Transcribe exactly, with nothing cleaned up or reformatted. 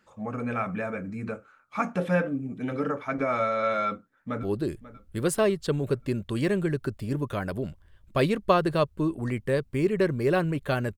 مرة نلعب لعبة جديدة، حتى فاهم نجرب حاجة مج... போது விவசாயச் சமூகத்தின் துயரங்களுக்குத் தீர்வு காணவும், பயிர் பாதுகாப்பு உள்ளிட்ட பேரிடர் மேலாண்மைக்கான